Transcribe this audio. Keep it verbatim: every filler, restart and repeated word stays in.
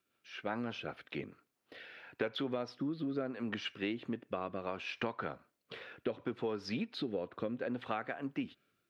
Schwangerschaft gehen. Dazu warst du, Susan, im Gespräch mit Barbara Stocker. Doch bevor sie zu Wort kommt, eine Frage an dich.